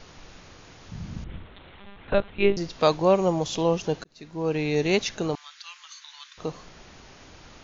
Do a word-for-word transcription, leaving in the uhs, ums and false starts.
Как ездить по горному сложной категории речка на моторных лодках?